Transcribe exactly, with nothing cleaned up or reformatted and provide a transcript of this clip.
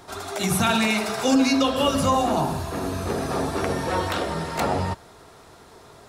Y sale un lindo bolso.